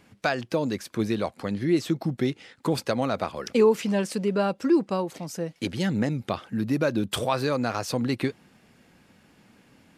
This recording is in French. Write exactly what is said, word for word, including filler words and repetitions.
pas le temps d'exposer leur point de vue et se couper constamment la parole. Et au final, ce débat a plu ou pas aux Français ? Eh bien, même pas. Le débat de trois heures n'a rassemblé que